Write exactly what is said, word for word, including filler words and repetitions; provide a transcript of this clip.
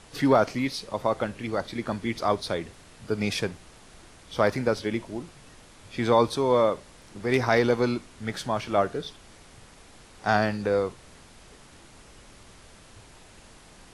few athletes of our country who actually competes outside the nation. So I think that's really cool. She's also a very high level mixed martial artist, and uh,